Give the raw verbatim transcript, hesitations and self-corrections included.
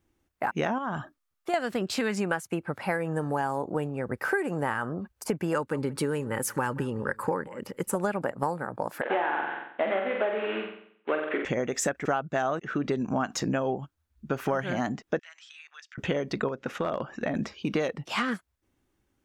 Yeah. Yeah. The other thing, too, is you must be preparing them well when you're recruiting them to be open to doing this while being recorded. It's a little bit vulnerable for them. Yeah, and everybody was prepared except Rob Bell, who didn't want to know beforehand. Mm-hmm. But then he was prepared to go with the flow, and he did. Yeah.